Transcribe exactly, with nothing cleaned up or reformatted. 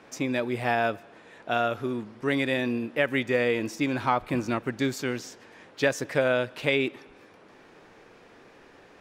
team that we have uh, who bring it in every day, and Stephen Hopkins and our producers, Jessica, Kate,